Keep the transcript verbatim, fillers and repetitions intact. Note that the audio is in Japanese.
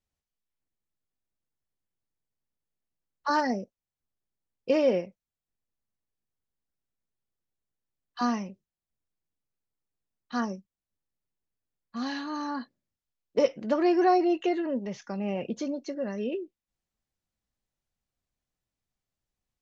はい。ええ。はい。はい。ああ。え、どれぐらいで行けるんですかね？いちにちぐらい？